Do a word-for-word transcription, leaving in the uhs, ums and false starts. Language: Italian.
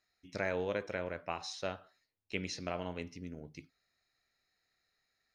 tre ore, tre ore e passa, che mi sembravano venti minuti.